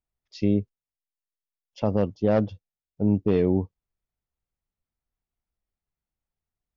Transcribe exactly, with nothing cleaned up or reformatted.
ti traddodiad yn byw